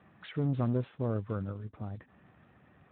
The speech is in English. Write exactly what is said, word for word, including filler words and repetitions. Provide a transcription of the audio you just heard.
Six rooms on this floor, Werner replied.